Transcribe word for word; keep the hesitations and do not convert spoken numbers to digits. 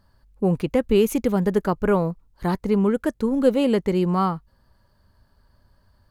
உன்கிட்ட பேசிட்டு வந்ததுக்கு அப்புறம் ராத்திரி முழுக்க தூங்கவே இல்ல தெரியுமா?